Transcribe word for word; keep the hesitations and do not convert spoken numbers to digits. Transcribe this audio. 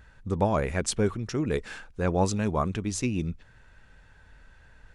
The boy had spoken truly. There was no one to be seen.